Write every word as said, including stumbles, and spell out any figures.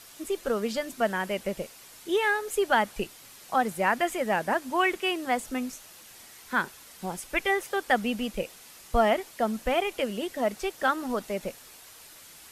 सी provisions बना देते थे। ये आम सी बात थी। और ज़्यादा से ज़्यादा गोल्ड के इन्वेस्टमेंट्स। हाँ, हॉस्पिटल्स तो तभी भी थे, पर कंपैरेटिवली खर्चे कम होते थे।